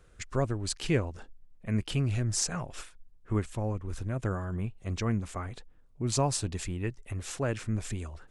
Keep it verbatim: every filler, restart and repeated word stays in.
His brother was killed, and the king himself, who had followed with another army and joined the fight, was also defeated and fled from the field.